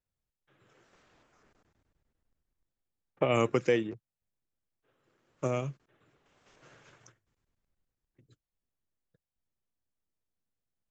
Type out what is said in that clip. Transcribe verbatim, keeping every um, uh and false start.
हाँ पता ही है। हाँ